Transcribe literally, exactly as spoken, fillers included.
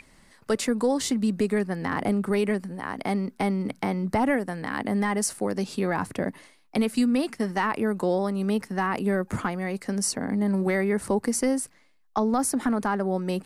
But your goal should be bigger than that and greater than that and and and better than that. And that is for the hereafter. And if you make that your goal and you make that your primary concern and where your focus is, Allah subhanahu wa ta'ala will make